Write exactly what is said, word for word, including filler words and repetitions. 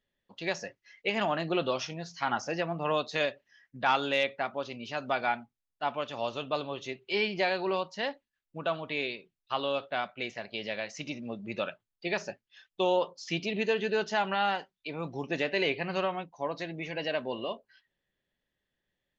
ঠিক আছে? এখানে অনেকগুলো দর্শনীয় স্থান আছে। যেমন ধরো হচ্ছে ডাল লেক, তারপর হচ্ছে নিশাত বাগান, তারপর হচ্ছে হযরতবাল মসজিদ। এই জায়গাগুলো হচ্ছে মোটামুটি ভালো একটা প্লেস আর কি এই জায়গায় সিটির ভিতরে। ঠিক আছে? তো সিটির ভিতরে যদি হচ্ছে আমরা এভাবে ঘুরতে যাই, তাহলে এখানে ধরো আমি খরচের বিষয়টা যারা বললো,